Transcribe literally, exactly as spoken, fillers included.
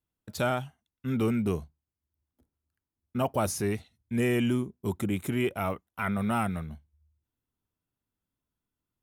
cha ndụ ndụ nọkwasị n'elu okirikiri anụnụ anụnụ.